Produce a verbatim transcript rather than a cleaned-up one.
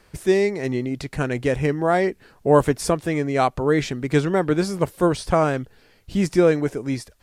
thing and you need to kind of get him right, or if it's something in the operation. Because remember, this is the first time he's dealing with at least